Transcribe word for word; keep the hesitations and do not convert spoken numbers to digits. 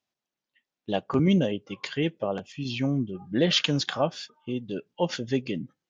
La commune a été créée par la fusion de Bleskensgraaf et de Hofwegen.